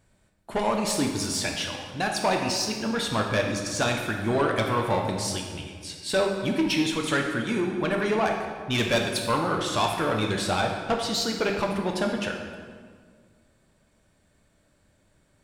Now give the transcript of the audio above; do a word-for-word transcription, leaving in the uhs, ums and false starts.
Quality sleep is essential, and that's why the Sleep Number Smart Bed is designed for your ever-evolving sleep needs. So you can choose what's right for you whenever you like. Need a bed that's firmer or softer on either side? Helps you sleep at a comfortable temperature.